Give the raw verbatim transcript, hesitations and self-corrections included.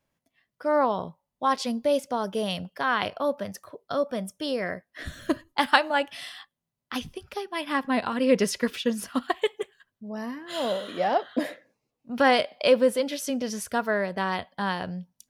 girl watching baseball game, guy opens opens beer. And I'm like, I think I might have my audio descriptions on. Wow. Yep. But it was interesting to discover that um,